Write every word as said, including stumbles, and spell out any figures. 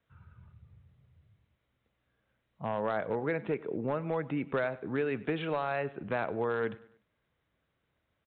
All right, well, we're going to take one more deep breath. Really visualize that word